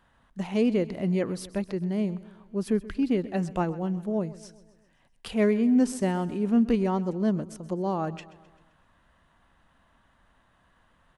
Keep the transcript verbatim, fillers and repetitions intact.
The hated and yet respected name was repeated as by one voice, carrying the sound even beyond the limits of the lodge.